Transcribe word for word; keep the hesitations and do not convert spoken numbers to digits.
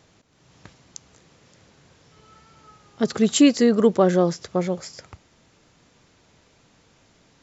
отключи эту игру пожалуйста пожалуйста